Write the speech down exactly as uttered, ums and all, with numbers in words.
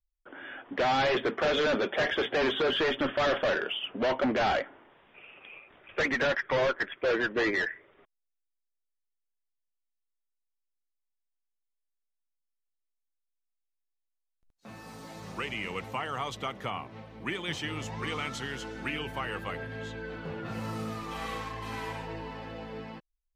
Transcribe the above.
Guy is the president of the Texas State Association of Firefighters. Welcome, Guy. Thank you, Doctor Clark. It's a pleasure to be here. Radio at firehouse dot com. Real issues, real answers, real firefighters.